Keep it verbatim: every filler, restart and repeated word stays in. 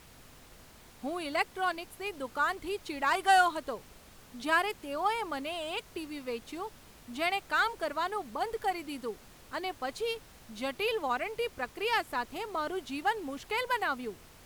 હું ઇલેક્ટ્રોનિક્સની દુકાનથી ચિડાઈ ગયો હતો જ્યારે તેઓએ મને એક ટીવી વેચ્યું જેણે કામ કરવાનું બંધ કરી દીધું અને પછી જટિલ વોરંટી પ્રક્રિયા સાથે મારું જીવન મુશ્કેલ બનાવ્યું.